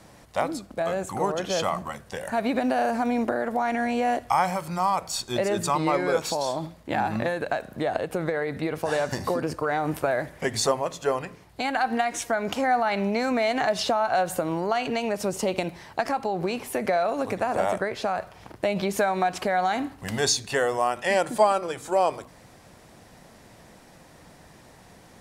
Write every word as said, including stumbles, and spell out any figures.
That's that a gorgeous, gorgeous shot right there. Have you been to Hummingbird Winery yet? I have not. It's, it is it's on beautiful. my list. Yeah, mm-hmm. it, uh, yeah, it's a very beautiful. They have gorgeous grounds there. Thank you so much, Joni. And up next from Caroline Newman, a shot of some lightning. This was taken a couple weeks ago. Look, Look at that. that. That's a great shot. Thank you so much, Caroline. We miss you, Caroline. And finally from